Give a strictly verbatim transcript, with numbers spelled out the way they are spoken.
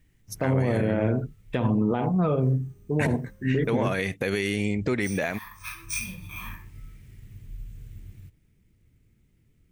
À Xong vậy rồi hả? ờ, trầm lắng hơn, đúng không, không biết Đúng nữa. rồi, tại vì tôi điềm đạm.